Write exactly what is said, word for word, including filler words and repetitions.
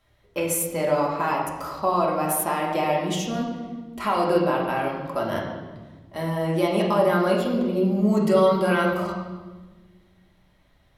استراحت، کار و سرگرمیشون تعادل برقرار میکنن. یعنی آدمایی که میبینی مدام دارن